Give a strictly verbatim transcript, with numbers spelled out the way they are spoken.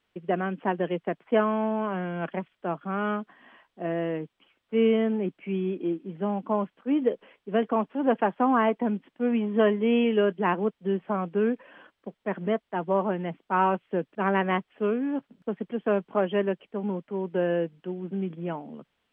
évidemment une salle de réception, un restaurant, euh, piscine, et puis et, ils ont construit, de, ils veulent construire de façon à être un petit peu isolés là, de la route deux cent deux pour permettre d'avoir un espace dans la nature. Ça, c'est plus un projet là, qui tourne autour de douze millions. Là.